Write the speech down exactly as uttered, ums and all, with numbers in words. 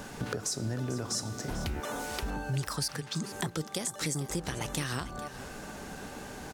le personnel de leur santé. Microscopie, un podcast présenté par la Cara.